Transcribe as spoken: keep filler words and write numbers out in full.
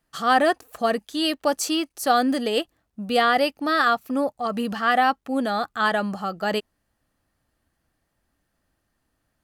भारत फर्किएपछि चन्दले ब्यारेकमा आफ्नो अभिभारा पुनः आरम्भ गरे।